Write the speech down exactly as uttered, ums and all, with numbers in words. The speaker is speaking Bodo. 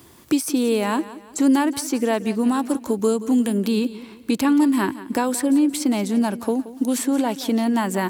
पीसीएआ जुनार फिसिग्रा बिगुमाफोरखौबो बुंदों दि बिथांमोनहा गावसोरनि फिसिनाय जुनारखौ गुसु लाखिनो नाजा।